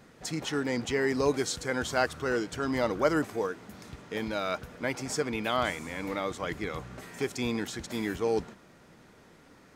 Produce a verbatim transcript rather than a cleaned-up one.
A teacher named Jerry Logus, a tenor sax player, that turned me on to Weather Report in uh, nineteen seventy-nine, man, when I was like, you know, fifteen or sixteen years old.